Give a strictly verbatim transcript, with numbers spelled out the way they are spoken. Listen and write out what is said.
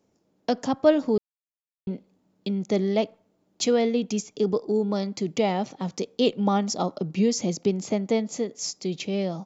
A couple who an intellectually disabled woman to death after eight months of abuse has been sentenced to jail.